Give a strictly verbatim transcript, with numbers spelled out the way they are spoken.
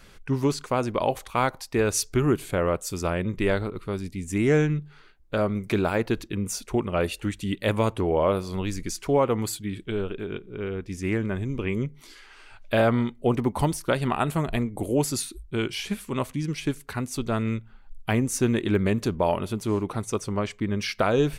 Du wirst quasi beauftragt, der Spiritfarer zu sein, der quasi die Seelen ähm, geleitet ins Totenreich durch die Everdoor. Das ist so ein riesiges Tor, da musst du die, äh, äh, die Seelen dann hinbringen. Ähm, und du bekommst gleich am Anfang ein großes äh, Schiff und auf diesem Schiff kannst du dann einzelne Elemente bauen. Das sind so, du kannst da zum Beispiel einen Stall